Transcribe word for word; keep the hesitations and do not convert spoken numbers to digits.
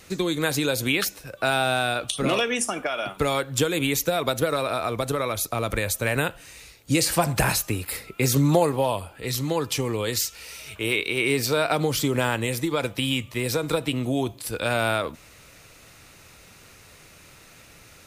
Si tu, Ignasi, l'has vist. Uh, però, no l'he vist encara. Però jo l'he vista, el vaig veure, el vaig veure a la, a la preestrena, i és fantàstic. És molt bo, és molt xulo, és, és emocionant, és divertit, és entretingut. Uh,